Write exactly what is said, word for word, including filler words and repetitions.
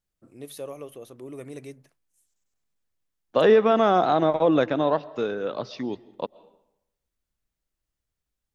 نفسي اروح الاقصر واسوان، بيقولوا جميله جدا. طيب انا انا اقول لك، انا رحت اسيوط.